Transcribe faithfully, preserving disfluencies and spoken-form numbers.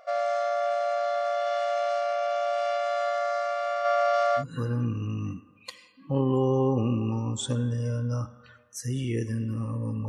اللهم صل على سيدنا